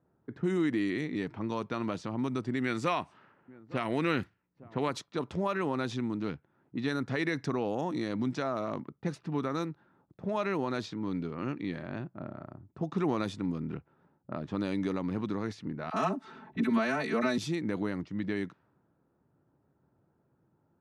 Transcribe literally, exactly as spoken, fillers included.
토요일이 예, 반가웠다는 말씀 한 번 더 드리면서 자 오늘 저와 직접 통화를 원하시는 분들 이제는 다이렉트로 예, 문자 텍스트보다는 통화를 원하시는 분들 예, 아, 토크를 원하시는 분들 아, 전화 연결 한번 해보도록 하겠습니다. 이름하여 열한 시 내 고향 준비되어 있고